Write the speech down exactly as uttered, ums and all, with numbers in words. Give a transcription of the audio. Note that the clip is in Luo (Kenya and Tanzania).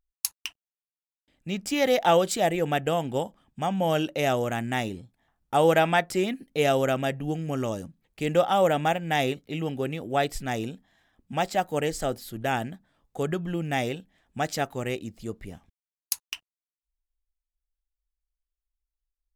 Nitiere aoche ariyo madongo mamol e aora Nile. Aora matin e aora maduong' moloyo, kendo aora mar Nile iluongo ni White Nile machakore South Sudan kod Blue Nile machakore Ethiopia.